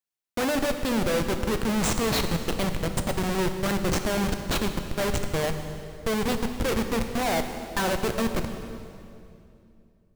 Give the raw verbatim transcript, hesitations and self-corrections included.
One of the fingers of the administration of the entrance had removed one of the stone sheets placed there, so we could put his head out of the opening.